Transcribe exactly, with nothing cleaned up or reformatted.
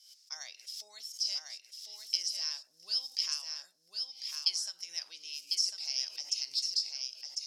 All right, fourth tip All right, fourth is tip that willpower, is that willpower is something that we need is to pay attention to. Pay attention